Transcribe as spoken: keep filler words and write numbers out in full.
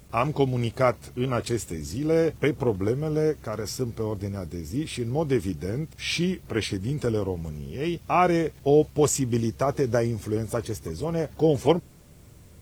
Am comunicat în aceste zile pe problemele care sunt pe ordinea de zi și, în mod evident, și președintele României are o posibilitate de a influența aceste zone conform